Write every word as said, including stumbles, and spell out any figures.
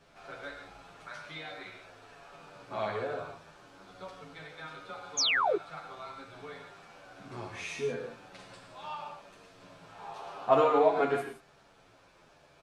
Oh, yeah. Stopped from getting down the touchline without tackle landed the wing. Oh, shit. I don't know what my difference.